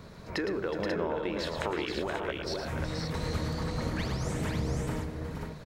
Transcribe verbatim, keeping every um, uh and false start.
Due to win all these free weapons.